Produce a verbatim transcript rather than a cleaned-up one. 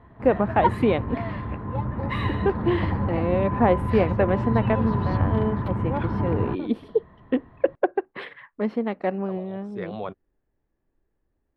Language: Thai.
เกิดมาขายเสียงเออขายเสียงแต่ไม่ใช่นักการเมืองนะเออขายเสียงเฉยๆไม่ใช่นักการเมืองเสียงหมด